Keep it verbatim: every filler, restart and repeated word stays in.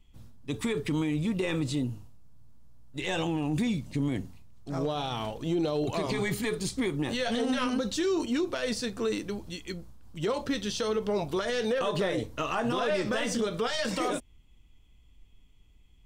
the Crip community, you damaging the L M P community. Wow, you know. Can, um, can we flip the script now? Yeah, mm-hmm. and now, but you, you basically, your picture showed up on Vlad and everything. Okay, uh, I know. Vlad, basically, Vlad started.